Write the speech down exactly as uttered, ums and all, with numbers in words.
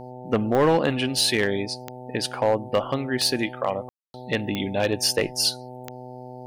The Mortal Engines series is called the Hungry City Chronicles in the United States.